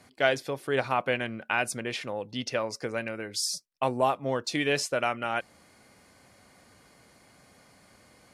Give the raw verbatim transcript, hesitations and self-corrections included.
guys feel free to hop in and add some additional details, because I know there's a lot more to this that I'm not